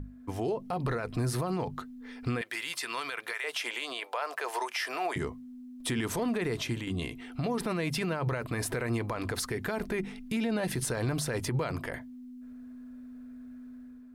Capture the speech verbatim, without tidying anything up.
Во обратный звонок. Наберите номер горячей линии банка вручную. Телефон горячей линии можно найти на обратной стороне банковской карты или на официальном сайте банка.